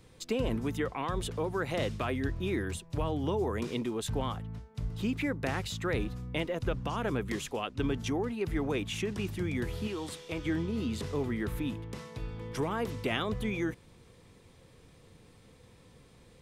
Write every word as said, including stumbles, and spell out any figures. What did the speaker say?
Stand with your arms overhead by your ears while lowering into a squat. Keep your back straight, and at the bottom of your squat, the majority of your weight should be through your heels and your knees over your feet. Drive down through your